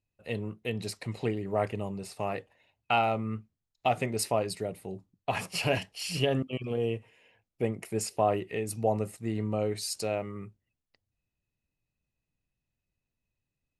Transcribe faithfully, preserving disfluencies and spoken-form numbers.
in in just completely ragging on this fight. Um, I think this fight is dreadful. I genuinely think this fight is one of the most um